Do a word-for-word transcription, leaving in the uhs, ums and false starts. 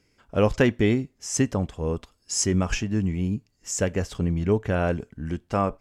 Alors Taipei, c'est entre autres ses marchés de nuit, sa gastronomie locale, le, ta-